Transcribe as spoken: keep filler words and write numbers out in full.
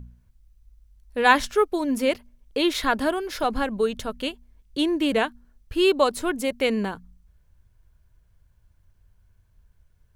রাষ্ট্রপুঞ্জের এই সাধারণ সভার বৈঠকে ইন্দিরা ফি বছর যেতেন না।